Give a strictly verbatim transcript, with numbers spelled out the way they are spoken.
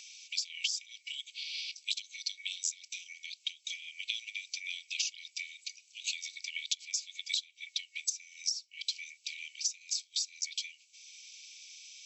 bizonyos szereplők, és gyakorlatilag mi ezzel támogattuk a Magyar Mediterrán Egyesületet, aki ezeket a mécsefészkeket is egyébként több mint száz ötven, talán vagy száz húsz, száz ötven